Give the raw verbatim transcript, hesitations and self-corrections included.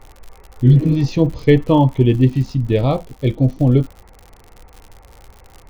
L'opposition prétend que les déficits dérapent, elle confond le